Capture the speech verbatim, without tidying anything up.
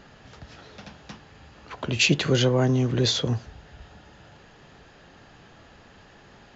включить выживание в лесу